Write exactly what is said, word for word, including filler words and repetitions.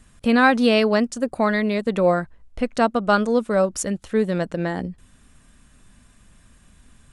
Thénardier went to the corner near the door, picked up a bundle of ropes and threw them at the men.